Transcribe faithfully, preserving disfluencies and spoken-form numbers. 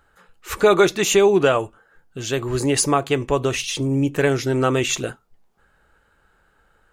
W kogoś ty się udał, rzekł z niesmakiem po dość mitrężnym namyśle.